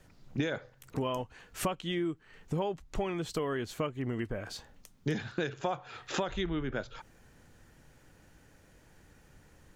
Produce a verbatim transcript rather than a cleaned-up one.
Yeah. Well, fuck you. The whole point of the story is fuck you, MoviePass. Yeah, fuck, fuck you, MoviePass.